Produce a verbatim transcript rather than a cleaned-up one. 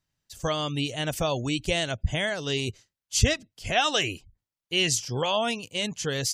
from the N F L weekend. Apparently, Chip Kelly is drawing interest